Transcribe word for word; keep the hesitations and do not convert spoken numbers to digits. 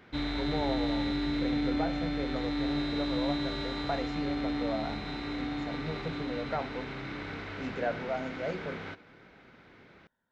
como por ejemplo el Barça, que los dos tienen un estilo de juego bastante parecido en cuanto a usar mucho su medio campo y crear jugadas desde ahí. Porque